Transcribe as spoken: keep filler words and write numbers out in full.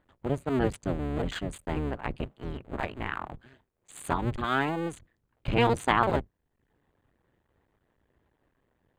What is the most delicious thing that I could eat right now? Sometimes kale salad.